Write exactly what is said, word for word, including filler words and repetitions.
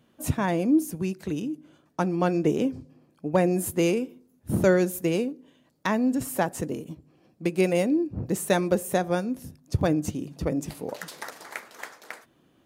Times weekly on Monday, Wednesday, Thursday, and Saturday, beginning December seventh, twenty twenty-four.